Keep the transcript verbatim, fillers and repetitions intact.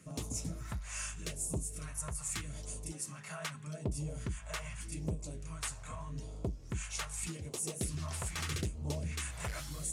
Letztens dreizehn zu vier, diesmal keiner bei dir. Ey, die Midnight Points are gone. Statt vier gibt's jetzt nur noch vier. Boy, Digga, du hast